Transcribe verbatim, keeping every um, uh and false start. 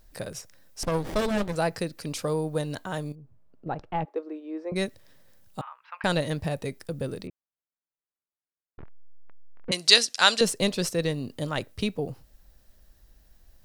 Cause so so long as I could control when I'm like actively using it, um, some kind of empathic ability. And just I'm just interested in in like people.